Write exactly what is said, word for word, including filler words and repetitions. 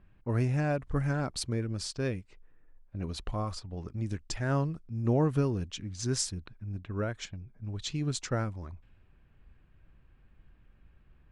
Or he had perhaps made a mistake, and it was possible that neither town nor village existed in the direction in which he was traveling.